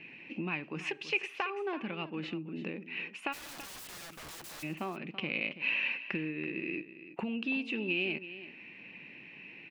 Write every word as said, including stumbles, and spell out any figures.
말고 습식 사우나 들어가 보신 분들, 사우나에서 이렇게 그 공기 중에